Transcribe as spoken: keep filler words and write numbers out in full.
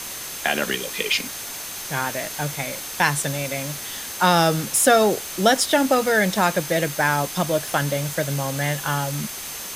at every location. Got it. Okay. Fascinating. Um, so let's jump over and talk a bit about public funding for the moment. Um,